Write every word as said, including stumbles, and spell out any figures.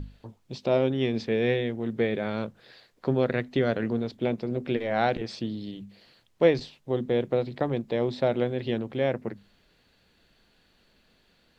estadounidense de volver a como reactivar algunas plantas nucleares y pues volver prácticamente a usar la energía nuclear, porque